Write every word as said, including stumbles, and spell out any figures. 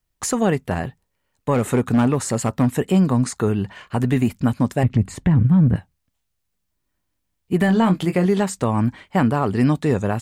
också varit där, bara för att kunna låtsas att de för en gångs skull hade bevittnat något verkligt spännande. I den lantliga lilla stan hände aldrig något överraskande.